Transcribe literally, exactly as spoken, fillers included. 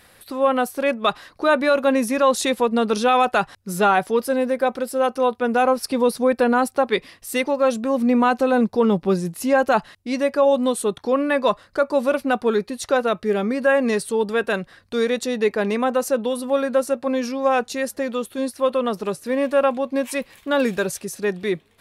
на средба која би организирал шефот на државата. Заев оцени дека председателот Пендаровски во своите настапи секогаш бил внимателен кон опозицијата и дека односот кон него како врв на политичката пирамида е несоодветен. Тој рече и дека нема да се дозволи да се понижуваат честа и достоинството на здравствените работници на лидерски средби.